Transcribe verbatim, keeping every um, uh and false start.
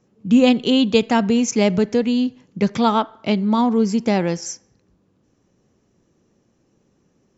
D N A Database Laboratory The Club and Mount Rosie Terrace